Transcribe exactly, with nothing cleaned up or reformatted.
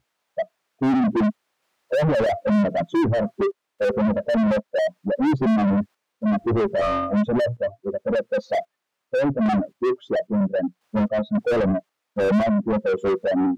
kuitenkin ohjaaja on Suuhartti, joka niitä kannattaa. Ja ensimmäinen, kun me puhutaan, on se leffa, joka periaatteessa seitsemän yksi ja kymmenen, jonka kanssa kolme maailman tietoisuuteen, niin